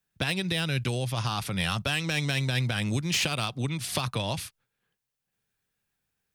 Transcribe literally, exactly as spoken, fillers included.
banging down her door for half an hour, bang, bang, bang, bang, bang, wouldn't shut up, wouldn't fuck off.